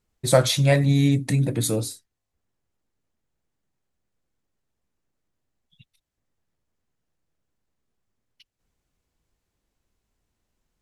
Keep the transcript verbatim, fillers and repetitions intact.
E só tinha ali trinta pessoas.